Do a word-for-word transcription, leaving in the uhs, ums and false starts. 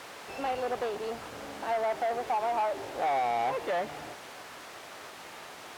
My little baby. I love her with all my heart. Aw, okay.